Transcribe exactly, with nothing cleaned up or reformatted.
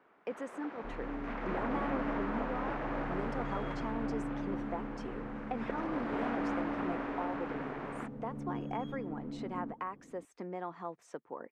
It's a simple truth. No matter who you are, mental health challenges can affect you, and how you manage them can make all the difference. That's why everyone should have access to mental health support.